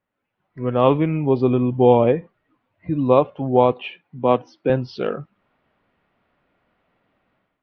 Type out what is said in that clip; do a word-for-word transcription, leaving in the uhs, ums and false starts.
When Alvin was a little boy, he loved to watch Bud Spencer.